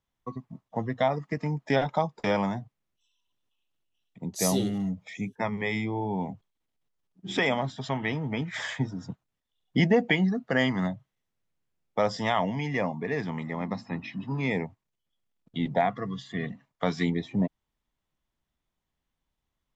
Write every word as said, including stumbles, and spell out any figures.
complicado porque tem que ter a cautela, né? Sim. Então fica meio. Não sei, é uma situação bem, bem difícil, assim. E depende do prêmio, né? Fala assim, ah, um milhão, beleza, um milhão é bastante dinheiro. E dá para você fazer investimento.